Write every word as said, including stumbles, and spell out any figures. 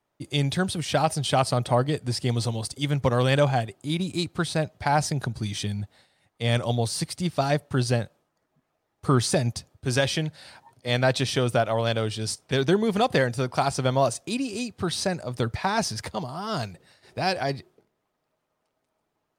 In terms of shots and shots on target, this game was almost even, but Orlando had eighty-eight percent passing completion and almost sixty-five percent percent possession. And that just shows that Orlando is just, they're, they're moving up there into the class of M L S. eighty-eight percent of their passes. Come on. That I,